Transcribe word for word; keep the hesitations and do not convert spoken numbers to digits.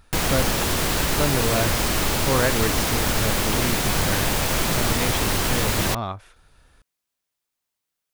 But nonetheless, poor Edward seems to have believed in her. Her determination trailed him off.